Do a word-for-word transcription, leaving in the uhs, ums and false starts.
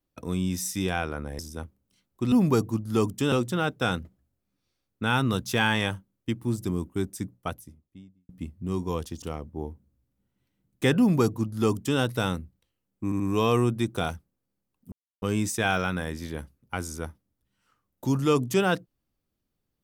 onye isi ala Naịjirịa. Kedu mgbe Goodluck Jonathan na-anọchi anya People's Democratic Party P D P n'oge ọchịchị abụọ? Kedu mgbe Goodluck Jonathan rụrụ ọrụ dịka onye isi ala Naịjirịa? Azịza: Goodluck Jonathan